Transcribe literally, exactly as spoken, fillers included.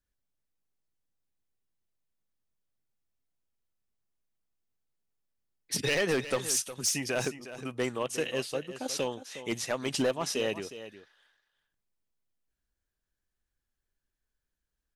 Sério? Então, tipo assim, já, tudo bem, nossa, é só educação. Eles realmente levam a sério.